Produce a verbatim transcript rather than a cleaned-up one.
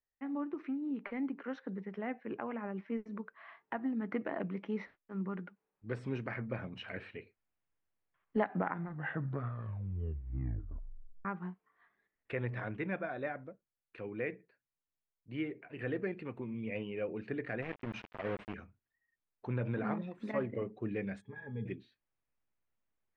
كان برضو في كاندي كراش كانت بتتلعب في الاول على الفيسبوك قبل ما تبقى ابلكيشن برضو. بس مش بحبها، مش عارف ليه. لا بقى انا بحبها العبها. كانت عندنا بقى لعبة كاولاد، دي غالبا انت ما كن يعني لو قلت لك عليها انت مش هتعرفيها. كنا مم، بنلعبها في لعبة سايبر ايه؟ كلنا، اسمها ميدل.